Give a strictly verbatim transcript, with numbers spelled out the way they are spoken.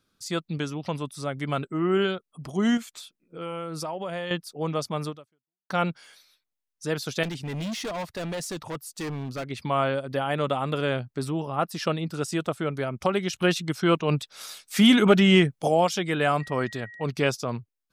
Besuchern sozusagen, wie man Öl prüft, äh, sauber hält und was man so dafür tun kann. Selbstverständlich eine Nische auf der Messe, trotzdem, sage ich mal, der eine oder andere Besucher hat sich schon interessiert dafür und wir haben tolle Gespräche geführt und viel über die Branche gelernt heute und gestern.